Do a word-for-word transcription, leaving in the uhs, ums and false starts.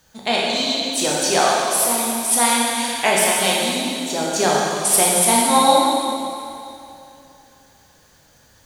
二一九九三三二三二一九九三三哦。